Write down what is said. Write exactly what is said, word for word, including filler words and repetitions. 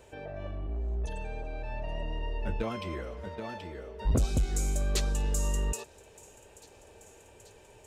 Adagio, adagio, adagio.